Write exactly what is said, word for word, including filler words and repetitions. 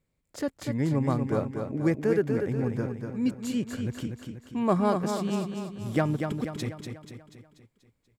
ꯆꯠꯇ꯭ꯔꯤꯉꯩ ꯃꯃꯥꯡꯗ ꯋꯦꯇꯔ ꯑꯗꯨꯅ ꯑꯩꯉꯣꯟꯗ ꯃꯤꯠꯆꯤ ꯈꯠꯂꯛꯈꯤ꯫ ꯃꯍꯥꯛ ꯑꯁꯤ ꯌꯥꯝꯅ ꯇꯨꯀꯠꯆꯩ꯫